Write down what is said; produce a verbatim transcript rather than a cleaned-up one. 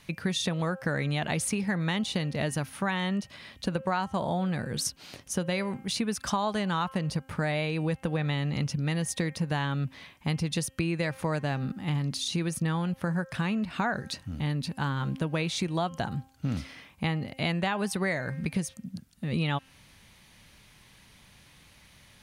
a Christian worker, and yet I see her mentioned as a friend to the brothel owners. So they were, she was called in often to pray with the women and to minister to them and to just be there for them. And she was known for her kind heart hmm. and um, the way she loved them. Hmm. And and that was rare because, you know,